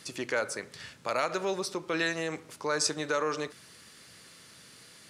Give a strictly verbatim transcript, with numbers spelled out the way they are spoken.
Порадовал выступлением в классе внедорожник